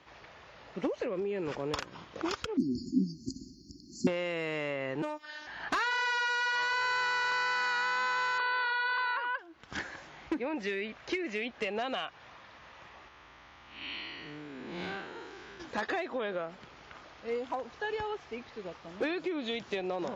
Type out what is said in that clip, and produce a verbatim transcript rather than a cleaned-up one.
どうすれば見えるのかね。こうすればいい。せーの。あー きゅうじゅういってんなな。高い声が。えー、ふたり合わせていくつだったの？えー、きゅうじゅういってんなな。